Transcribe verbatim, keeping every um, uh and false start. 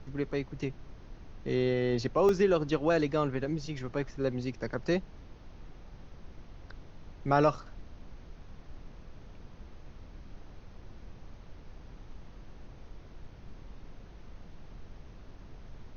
je voulais pas écouter. Et j'ai pas osé leur dire ouais les gars enlevez la musique, je veux pas écouter de la musique, t'as capté? Mais alors